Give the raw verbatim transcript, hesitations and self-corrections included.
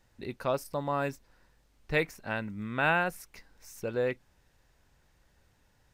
customize text and mask, select